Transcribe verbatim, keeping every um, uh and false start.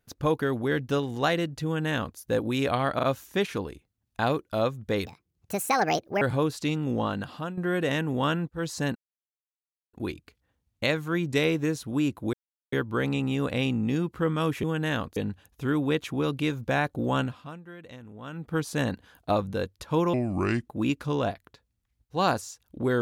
Poker, we're delighted to announce that we are officially out of beta. To celebrate, we're hosting one hundred one percent week. Every day this week, we're bringing you a new promotion to announce, and through which we'll give back one hundred one percent of the total rake we collect. Plus, we're